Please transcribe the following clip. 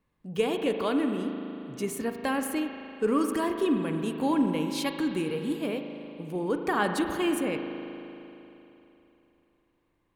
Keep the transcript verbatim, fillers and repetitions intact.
Gig economy جس رفتار سے روزگار کی منڈی کو نئی شکل دے رہی ہے وہ تعجب خیز ہے۔